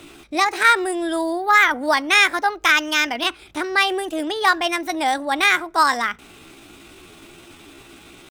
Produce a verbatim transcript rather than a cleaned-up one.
แล้วถ้ามึงรู้ว่าหัวหน้าเขาต้องการงานแบบนี้ทำไมมึงถึงไม่ยอมไปนำเสนอหัวหน้าเขาก่อนล่ะ